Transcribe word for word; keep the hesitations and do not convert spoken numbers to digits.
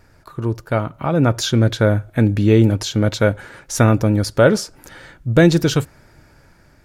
krótka, ale na trzy mecze N B A, na trzy mecze San Antonio Spurs. Będzie też